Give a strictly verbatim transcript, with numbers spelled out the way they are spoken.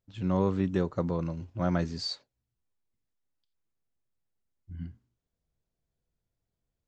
De novo e deu, acabou. Não, não é mais isso. Uhum.